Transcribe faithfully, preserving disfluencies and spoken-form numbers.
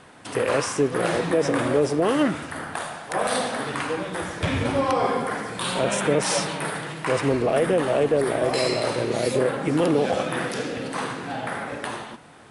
Der erste, der etwas anders war als das, was man leider, leider, leider, leider, leider immer noch